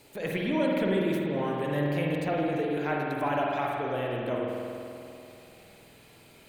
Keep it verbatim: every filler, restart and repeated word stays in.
If a U N committee formed and then came to tell you that you had to divide up half your land and govern,